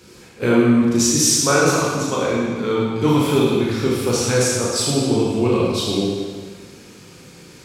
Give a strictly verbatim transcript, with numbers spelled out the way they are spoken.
Ähm, das ist meines Erachtens mal ein ähm, irreführender Begriff. Was heißt erzogen oder wohl erzogen?